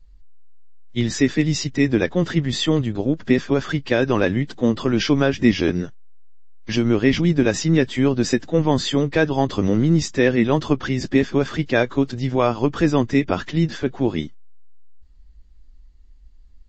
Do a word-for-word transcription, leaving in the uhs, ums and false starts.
Il s'est félicité de la contribution du groupe P F O Africa dans la lutte contre le chômage des jeunes. Je me réjouis de la signature de cette convention cadre entre mon ministère et l'entreprise P F O Africa Côte d'Ivoire représentée par Clyde Fekoury.